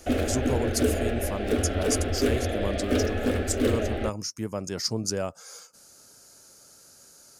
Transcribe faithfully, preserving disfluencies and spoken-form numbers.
super unzufrieden, fanden jetzt die Leistung schlecht. Wenn man so den Stuttgartern zugehört hat nach dem Spiel, waren sie ja schon sehr